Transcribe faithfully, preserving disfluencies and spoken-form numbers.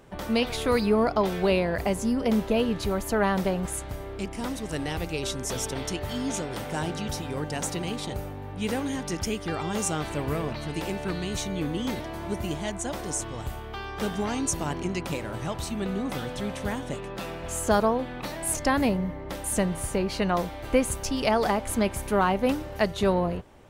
Make sure you're aware as you engage your surroundings. It comes with a navigation system to easily guide you to your destination. You don't have to take your eyes off the road for the information you need with the heads-up display. The blind spot indicator helps you maneuver through traffic. Subtle, stunning, sensational. This T L X makes driving a joy.